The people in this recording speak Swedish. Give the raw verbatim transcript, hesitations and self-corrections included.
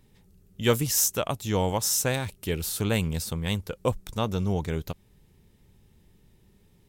Jag visste att jag var säker så länge som jag inte öppnade några utav